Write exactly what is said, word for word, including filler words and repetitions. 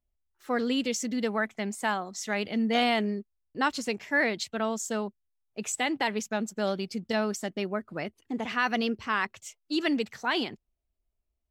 for leaders to do the work themselves, right? And then not just encourage, but also extend that responsibility to those that they work with and that have an impact, even with clients.